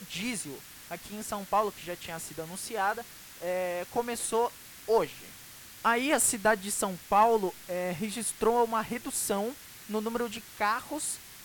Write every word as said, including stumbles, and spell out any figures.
diesel aqui em São Paulo, que já tinha sido anunciada, é, começou hoje. Aí a cidade de São Paulo é, registrou uma redução no número de carros